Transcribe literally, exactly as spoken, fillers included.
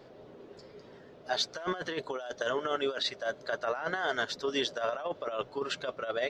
Està matriculat en una universitat catalana en estudis de grau per al curs que prevé